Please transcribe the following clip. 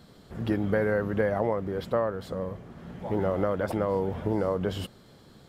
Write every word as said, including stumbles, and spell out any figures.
getting better every day. I want to be a starter, so, you know, no, that's no, you know, disrespect.